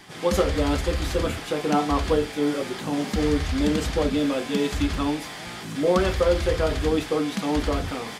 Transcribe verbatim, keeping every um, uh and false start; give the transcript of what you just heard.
What's up, guys? Thank you so much for checking out my playthrough of the Tone Forge Menace plugin by J S C Tones. For more info, check out joey sturgis tones dot com.